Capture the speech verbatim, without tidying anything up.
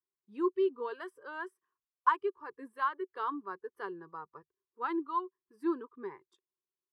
U P گولس ٲس اکہ کھۄتہٕ زیادٕ کم وتہٕ ژلنہٕ باپتھ، وۄنۍ گوٚو زیوٗنُکھ میچ۔